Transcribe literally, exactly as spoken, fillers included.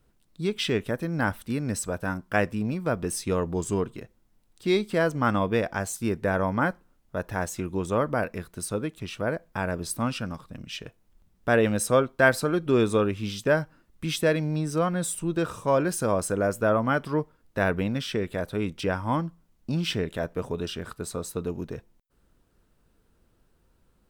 یک شرکت نفتی نسبتاً قدیمی و بسیار بزرگه که یکی از منابع اصلی درآمد و تاثیرگذار بر اقتصاد کشور عربستان شناخته میشه. برای مثال در سال دو هزار و هجده بیشترین میزان سود خالص حاصل از درآمد رو در بین شرکت‌های جهان این شرکت به خودش اختصاص داده بوده.